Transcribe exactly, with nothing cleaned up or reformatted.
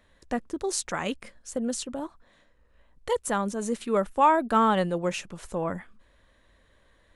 "Respectable strike?" said Mister Bell. "That sounds as if you were far gone in the worship of Thor."